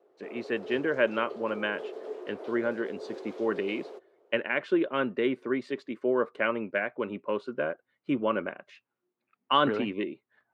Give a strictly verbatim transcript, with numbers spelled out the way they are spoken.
He said Jinder had not won a match in three hundred sixty-four days. And actually on day three sixty-four of counting back when he posted that, he won a match on really? T V.